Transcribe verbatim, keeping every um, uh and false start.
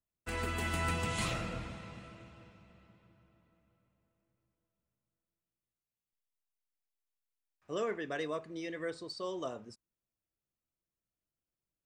Hello, everybody. Welcome to Universal Soul Love. This